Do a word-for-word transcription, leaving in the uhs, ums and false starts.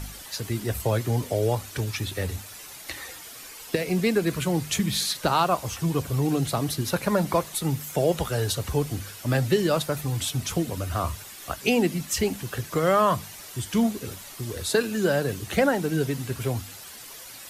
Så det, jeg får ikke nogen overdosis af det. Da en vinterdepression typisk starter og slutter på nogenlunde samtidig, så kan man godt sådan forberede sig på den, og man ved også, hvad for nogle symptomer man har. Og en af de ting, du kan gøre, hvis du, eller du er selv lider af det, eller du kender en, der lider af vinterdepression,